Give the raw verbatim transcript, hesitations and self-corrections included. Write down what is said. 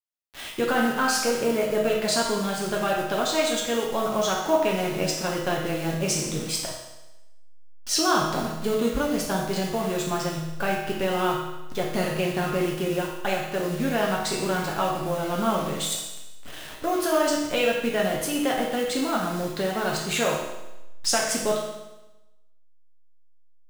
Jokainen askel, ele ja pelkkä satunnaiselta vaikuttava seisoskelu on osa kokeneen estraditaiteilijan esiintymistä. Zlatan joutui protestanttisen pohjoismaisen kaikki pelaa ja tärkeintä on pelikirja ajattelun jyräämäksi uransa alkupuolella Malmössä. Ruotsalaiset eivät pitäneet siitä, että yksi maahanmuuttaja varasti show. Saksipot